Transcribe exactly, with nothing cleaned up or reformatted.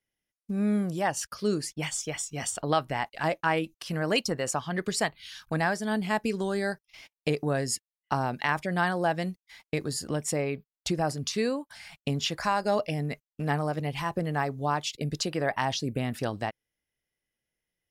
Mm, yes, clues. Yes, yes, yes. I love that. I, I can relate to this one hundred percent. When I was an unhappy lawyer, it was um, after nine eleven. It was, let's say, two thousand two in Chicago, and nine eleven had happened, and I watched, in particular, Ashley Banfield, that